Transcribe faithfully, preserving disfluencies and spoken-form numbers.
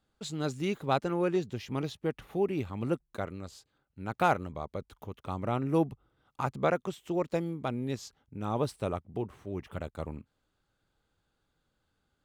نزدیٖک واتن وٲلِس دُشمنس پیٚٹھ فوری حملہٕ کرنس نکارنہٕ باپتھ کھوٚت کامران لوٚب، اتھ برعکس ژور تٔمۍ پنٛنِس ناوس تل اکھ بوٚڑ فوج کھڑا کرُن۔